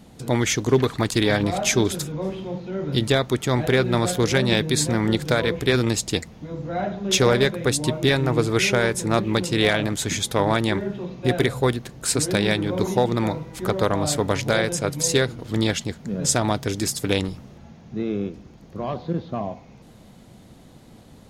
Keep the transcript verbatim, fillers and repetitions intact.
с помощью грубых материальных чувств. Идя путем преданного служения, описанным в нектаре преданности, человек постепенно возвышается над материальным существованием и приходит к состоянию духовному, в котором освобождается от всех внешних самоотождествлений.